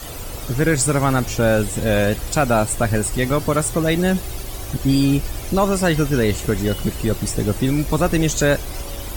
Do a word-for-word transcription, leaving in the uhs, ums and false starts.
wyreżyserowana przez e, Chada Stahelskiego po raz kolejny i no w zasadzie to tyle, jeśli chodzi o krótki opis tego filmu. Poza tym jeszcze